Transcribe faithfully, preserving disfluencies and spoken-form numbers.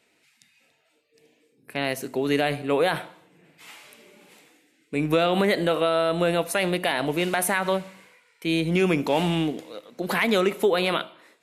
Cái này sự cố gì đây? Lỗi à? Mình vừa mới nhận được mười ngọc xanh với cả một viên ba sao thôi. Thì như mình có cũng khá nhiều lịch phụ anh em ạ.